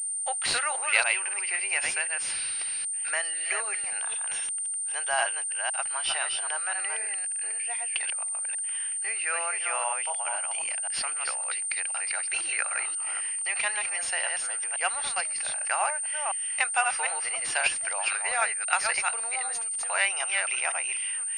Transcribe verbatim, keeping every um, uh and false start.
också roliga. Jag gjorde mycket resor. Men lugnen, den där att man känner, nej men nu, nu räcker det av det. Nu gör jag bara det som jag tycker att jag vill göra. Nu kan ingen säga till mig, jag måste inte, jag har en pension, det är inte särskilt bra. Men vi har, alltså ekonomiskt har jag inga problem.